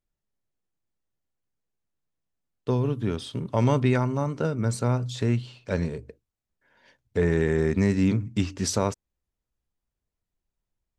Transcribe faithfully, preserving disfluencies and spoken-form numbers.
Doğru diyorsun ama bir yandan da mesela şey hani eee, ne diyeyim ihtisas